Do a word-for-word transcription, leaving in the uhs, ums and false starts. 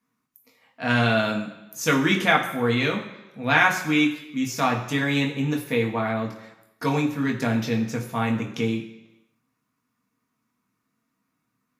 Um, so recap for you. Last week, we saw Darian in the Feywild going through a dungeon to find the gate.